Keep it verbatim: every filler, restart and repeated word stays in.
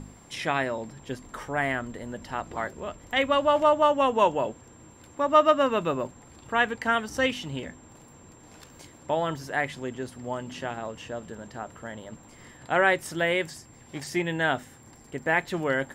child just crammed in the top part. Whoa. Hey, whoa, whoa, whoa, whoa, whoa, whoa, whoa. Whoa, whoa, whoa, whoa, whoa, whoa, whoa. Private conversation here. Ball arms is actually just one child shoved in the top cranium. Alright, slaves. We've seen enough. Get back to work,